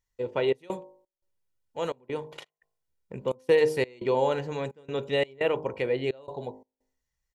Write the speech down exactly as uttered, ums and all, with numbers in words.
eh, falleció, bueno, murió. Entonces, eh, yo en ese momento no tenía dinero porque había llegado como